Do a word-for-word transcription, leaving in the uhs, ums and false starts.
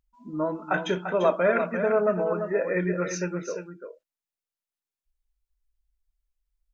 non accettò la perdita della moglie e li perseguitò.